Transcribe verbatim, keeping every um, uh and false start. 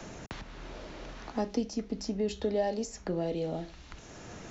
а ты типа тебе что ли алиса говорила